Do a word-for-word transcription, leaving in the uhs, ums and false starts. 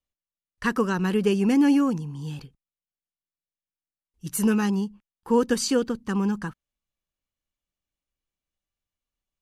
過去がまるで夢のように見える。いつの間にこう年を取ったものか。